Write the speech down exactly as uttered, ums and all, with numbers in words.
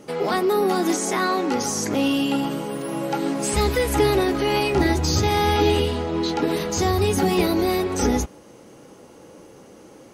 When the world is sound asleep, something's gonna bring the change. Journeys we are meant to